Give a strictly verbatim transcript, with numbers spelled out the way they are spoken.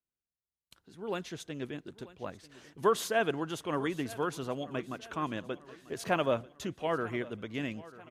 It's a real interesting event that took place. Verse seven, we're just going to read these verses. I won't make much comment, but it's kind of a two-parter here at the beginning.